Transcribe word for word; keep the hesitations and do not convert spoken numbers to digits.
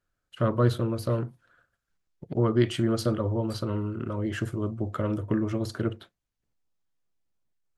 شبه بايثون مثلا، وبي اتش بي مثلا لو هو مثلا ناوي يشوف الويب والكلام ده كله، جافا سكريبت.